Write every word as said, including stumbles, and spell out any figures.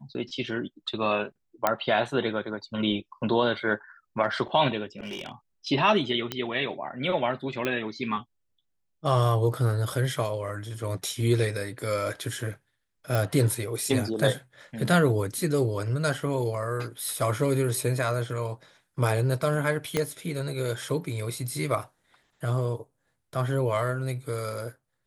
所以其实这个玩 P S 的这个这个经历更多的是玩实况的这个经历啊。其他的一些游戏我也有玩，你有玩足球类的游戏吗？啊，我可能很少玩这种体育类的一个就是呃电子游戏啊，竞技类。但是对嗯。但是我记得我们那时候玩儿小时候就是闲暇的时候买的那当时还是 P S P 的那个手柄游戏机吧，然后当时玩儿那个。